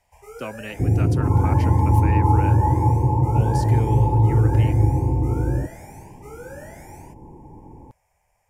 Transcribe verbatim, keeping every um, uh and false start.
dominate with that sort of Patrick Lefevre old school European.